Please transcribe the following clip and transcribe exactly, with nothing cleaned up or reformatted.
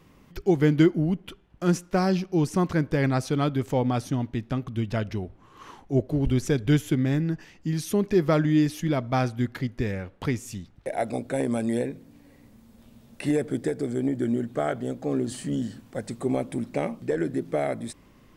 Au vingt-deux août, un stage au Centre international de formation en pétanque de Diadio. Au cours de ces deux semaines, ils sont évalués sur la base de critères précis. Agoncan Emmanuel, qui est peut-être venu de nulle part, bien qu'on le suive pratiquement tout le temps, dès le départ du